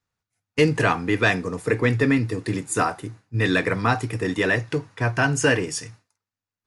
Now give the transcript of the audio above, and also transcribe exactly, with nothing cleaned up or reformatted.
Entrambi vengono frequentemente utilizzati nella grammatica del dialetto catanzarese.